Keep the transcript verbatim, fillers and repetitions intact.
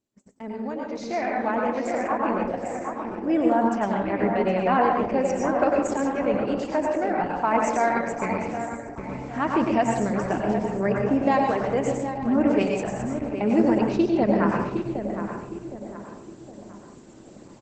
And we wanted to share why they were so happy with us. We love telling everybody about it because we're focused on giving each customer a five-star experience. Happy customers that leave great feedback like this motivates us, and we want to keep them happy.